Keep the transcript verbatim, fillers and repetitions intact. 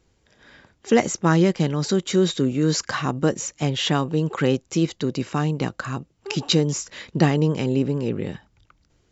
flats buyers can also choose to use cupboards and shelving creative to define their car kitchens dining and living areas